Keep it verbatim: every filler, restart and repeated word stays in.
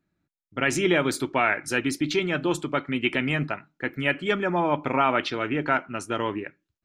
Бразилия выступает за обеспечение доступа к медикаментам как неотъемлемого права человека на здоровье.